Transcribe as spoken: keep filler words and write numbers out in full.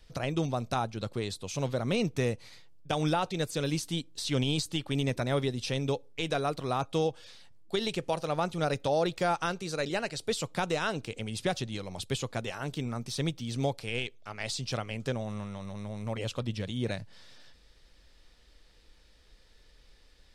traendo un vantaggio da questo. Sono veramente, da un lato, i nazionalisti sionisti, quindi Netanyahu e via dicendo, e dall'altro lato quelli che portano avanti una retorica anti-israeliana che spesso cade anche, e mi dispiace dirlo, ma spesso cade anche in un antisemitismo che a me sinceramente non, non, non, non riesco a digerire.